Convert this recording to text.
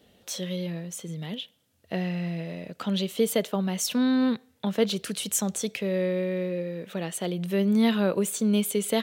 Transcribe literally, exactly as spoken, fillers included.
tirer euh, ces images. Euh, quand j'ai fait cette formation, en fait, j'ai tout de suite senti que voilà, ça allait devenir aussi nécessaire